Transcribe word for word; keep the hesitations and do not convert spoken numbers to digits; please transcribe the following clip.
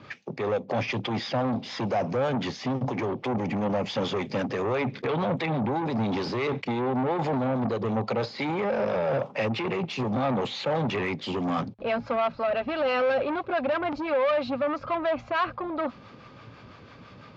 pela Constituição Cidadã de cinco de outubro de mil novecentos e oitenta e oito, eu não tenho dúvida em dizer que o novo nome da democracia é direitos humanos, são direitos humanos. Eu sou a Flora Vilela e no programa de hoje vamos conversar com o